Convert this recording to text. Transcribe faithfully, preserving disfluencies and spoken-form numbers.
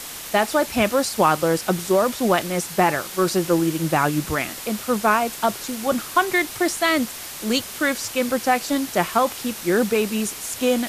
That's why Pampers Swaddlers absorbs wetness better versus the leading value brand and provides up to one hundred percent leak-proof skin protection to help keep your baby's skin